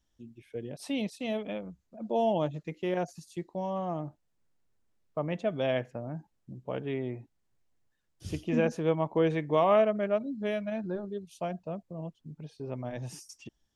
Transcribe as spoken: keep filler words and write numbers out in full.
de diferença. Sim, sim, é, é, é bom. A gente tem que assistir com a, com a mente aberta, né? Não pode. Se quisesse ver uma coisa igual, era melhor nem ver, né? Lê o livro só então, pronto, não precisa mais assistir.